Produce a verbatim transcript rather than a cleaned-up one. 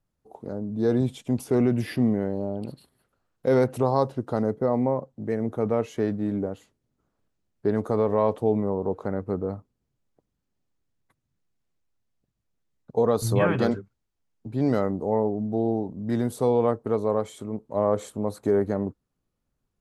Yani diğer hiç kimse öyle düşünmüyor yani. Evet, rahat bir kanepe ama benim kadar şey değiller. Benim kadar rahat olmuyorlar o kanepede. Orası Niye var. öyle Gen acaba? Bilmiyorum. O, bu bilimsel olarak biraz araştırıl araştırılması gereken bir